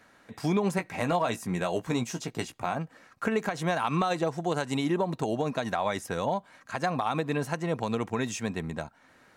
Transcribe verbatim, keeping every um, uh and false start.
분홍색 배너가 있습니다. 오프닝 추측 게시판. 클릭하시면 안마의자 후보 사진이 일 번부터 오 번까지 나와 있어요. 가장 마음에 드는 사진의 번호를 보내주시면 됩니다.